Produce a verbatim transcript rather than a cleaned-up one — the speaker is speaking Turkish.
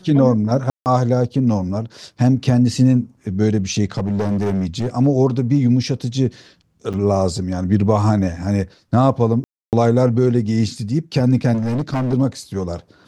normlar, hem ahlaki normlar, hem kendisinin böyle bir şeyi kabullendiremeyeceği, ama orada bir yumuşatıcı lazım, yani bir bahane. Hani ne yapalım, olaylar böyle geçti deyip kendi kendilerini kandırmak istiyorlar.